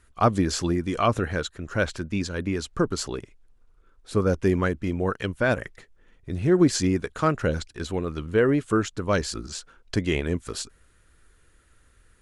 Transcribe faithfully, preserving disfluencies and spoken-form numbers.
Obviously, the author has contrasted these ideas purposely, so that they might be more emphatic, and here we see that contrast is one of the very first devices to gain emphasis.